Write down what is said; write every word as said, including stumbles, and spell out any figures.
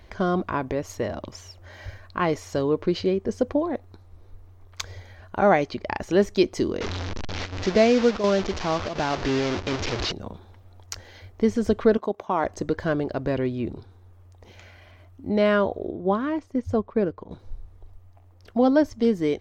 become our best selves. I so appreciate the support. All right, you guys, let's get to it. Today we're going to talk about being intentional. This is a critical part to becoming a better you. Now, why is this so critical? Well, let's visit